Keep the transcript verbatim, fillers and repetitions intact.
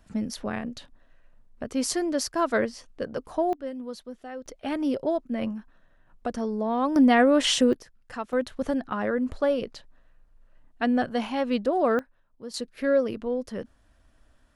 Vince went, but he soon discovered that the coal bin was without any opening, but a long, narrow chute covered with an iron plate, and that the heavy door was securely bolted.